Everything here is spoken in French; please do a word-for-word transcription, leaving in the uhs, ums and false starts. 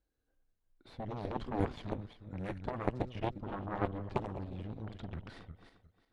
Selon une autre version, elle lecteur l'a tué pour avoir adopté la religion orthodoxe.